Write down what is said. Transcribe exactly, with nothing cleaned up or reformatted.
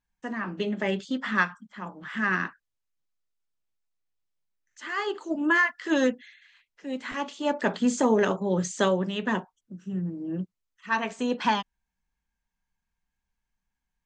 สนามบินไปที่พักแถวหาดใช่คุ้มมากคือคือถ้าเทียบกับที่โซลแล้วโอ้โหโซลนี้แบบอื้อหือค่าแท็กซี่แพง